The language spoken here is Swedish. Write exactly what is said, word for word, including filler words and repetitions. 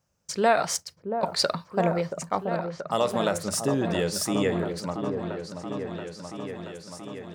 löst också, själva vetenskapen. Alla som har läst en studie ser ju liksom att